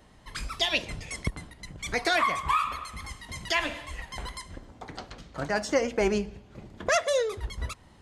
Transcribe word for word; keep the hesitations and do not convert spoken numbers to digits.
Gabby! I told you! Gabby! Go downstairs, baby.